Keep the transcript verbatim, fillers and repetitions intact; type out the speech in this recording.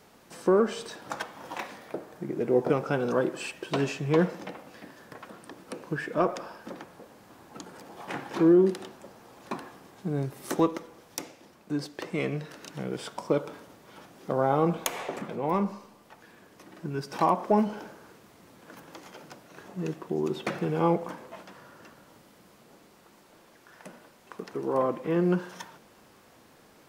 First, to get the door panel kind of in the right position here, push up, through, and then flip this pin, or this clip around and on. And this top one, okay, pull this pin out, put the rod in,